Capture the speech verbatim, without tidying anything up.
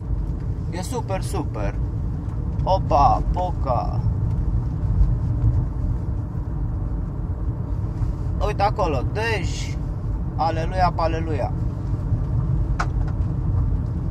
Je super, super. Opa, poca. Uite acolo, deci, aleluia, aleluia.